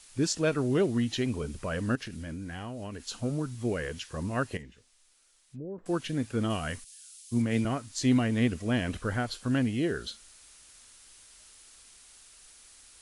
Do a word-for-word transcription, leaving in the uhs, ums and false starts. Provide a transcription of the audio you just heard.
This letter will reach England by a merchantman now on its homeward voyage from Archangel. More fortunate than I, who may not see my native land perhaps for many years.